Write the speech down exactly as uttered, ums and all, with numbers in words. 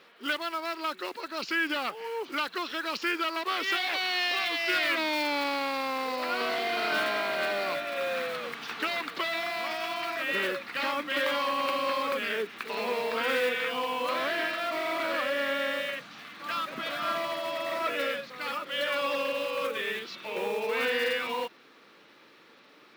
Le van a dar la copa a Casillas. Uh. La coge Casillas en la base. ¡Bien! ¡Campeones! ¡Campeones! ¡Oe, oe, oe! ¡Campeones! ¡Campeones! ¡Oe!